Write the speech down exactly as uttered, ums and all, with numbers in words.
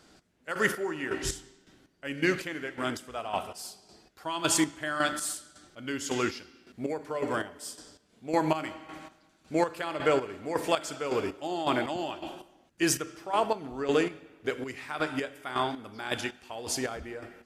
Every four years, a new candidate runs for that office, promising parents a new solution, more programs, more money, more accountability, more flexibility, on and on. Is the problem really that we haven't yet found the magic policy idea?